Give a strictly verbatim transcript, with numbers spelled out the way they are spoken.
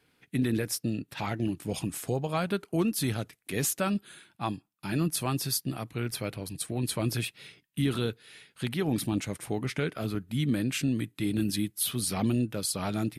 in den letzten Tagen und Wochen vorbereitet und sie hat gestern am einundzwanzigsten April zweitausendzweiundzwanzig ihre Regierungsmannschaft vorgestellt, also die Menschen, mit denen sie zusammen das Saarland